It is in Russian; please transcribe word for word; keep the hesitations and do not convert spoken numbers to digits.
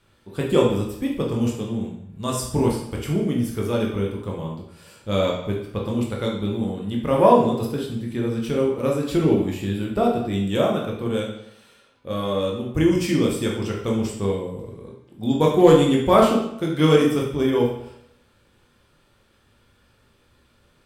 Хотел бы зацепить, потому что ну, нас спросят, почему мы не сказали про эту команду. Потому что как бы ну, не провал, но достаточно таки разочаров... разочаровывающий результат. Это Индиана, которая ну, приучила всех уже к тому, что глубоко они не пашут, как говорится в плей-офф.